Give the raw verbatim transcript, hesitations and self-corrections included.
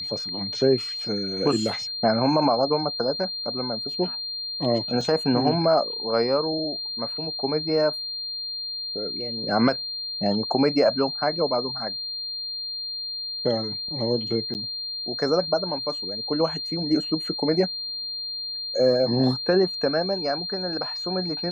انفصلوا، انت شايف آه، ايه اللي بص احسن؟ يعني هما مع بعض، هما الثلاثة قبل ما ينفصلوا. اه. أنا شايف إن مم. هما غيروا مفهوم الكوميديا في- يعني عامة. يعني الكوميديا قبلهم حاجة وبعدهم حاجة، فعلا انا برضه شايف كده. وكذلك بعد ما انفصلوا. يعني كل واحد فيهم ليه أسلوب في الكوميديا آه، مم. مختلف تماما. يعني ممكن اللي بحسهم الاتنين